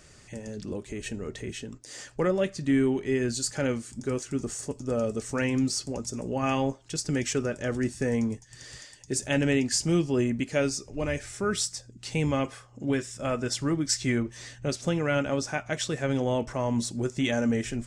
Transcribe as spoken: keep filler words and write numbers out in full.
and location rotation. What I like to do is just kind of go through the, the, the frames once in a while, just to make sure that everything is animating smoothly, because when I first came up with uh, this Rubik's Cube and I was playing around, I was ha actually having a lot of problems with the animation